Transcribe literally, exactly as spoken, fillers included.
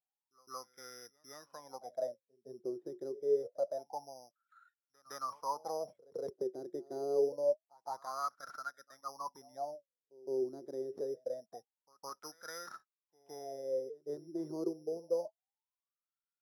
lo que piensan y lo que creen. Entonces creo que es papel como de nosotros respetar que cada uno, a cada persona que tenga una opinión o una creencia diferente. ¿O tú crees que es mejor un mundo